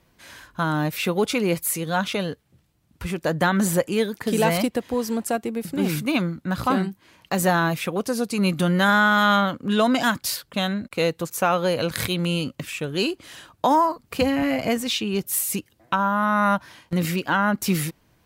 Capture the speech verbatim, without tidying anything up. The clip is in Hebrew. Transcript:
האפשרות של יצירה של פשוט אדם זעיר כזה. קילפתי תפוז, מצאתי בפנים. בפנים, נכון. כן. אז האפשרות הזאת היא נידונה לא מעט, כן? כתוצר אלכימי אפשרי, או כאיזושהי יציאה, נביאה טבעית.